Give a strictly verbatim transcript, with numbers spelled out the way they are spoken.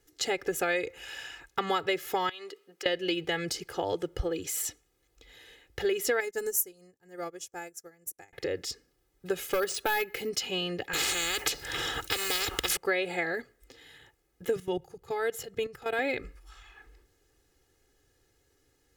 check this out. And what they found did lead them to call the police. Police arrived on the scene and the rubbish bags were inspected. The first bag contained a hat, a mop of grey hair. The vocal cords had been cut out.